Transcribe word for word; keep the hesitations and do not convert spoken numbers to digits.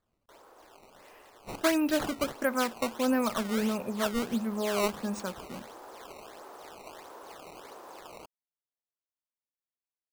W swoim czasie ta sprawa pochłonęła ogólną uwagę i wywołała sensację.